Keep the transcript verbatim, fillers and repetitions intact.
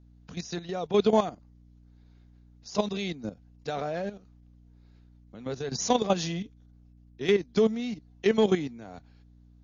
Priscilla Baudouin, Sandrine Darer, Mademoiselle Sandra J et Domi et Maureen.